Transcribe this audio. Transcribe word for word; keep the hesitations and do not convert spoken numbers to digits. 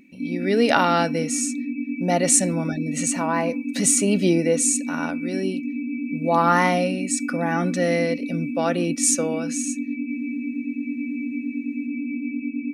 You really are this medicine woman. This is how I perceive you, this uh, really wise, grounded, embodied source.